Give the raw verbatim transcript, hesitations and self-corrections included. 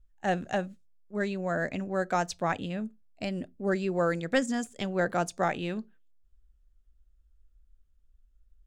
of, of where you were and where God's brought you, and where you were in your business and where God's brought you.